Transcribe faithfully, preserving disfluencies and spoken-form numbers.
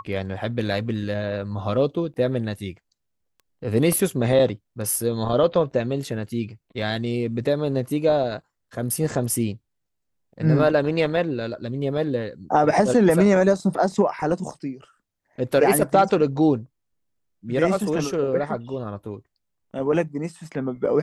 يعني بحب اللعيب اللي مهاراته تعمل نتيجة. فينيسيوس مهاري بس مهاراته ما بتعملش نتيجة، يعني بتعمل نتيجة خمسين خمسين. انما امم لامين يامال لا لا، لامين يامال انا بحس ان لامين الترقيصة يامال اصلا في اسوأ حالاته خطير. الترقيصة يعني بتاعته فينيسيوس للجون، بيرقص فينيسيوس لما وشه بيبقى رايح على الجون وحش، على طول. انا بقول لك فينيسيوس لما بيبقى